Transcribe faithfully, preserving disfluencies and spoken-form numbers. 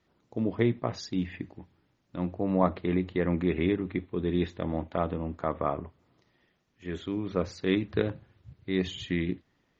como rei pacífico, não como aquele que era um guerreiro que poderia estar montado num cavalo. Jesus aceita este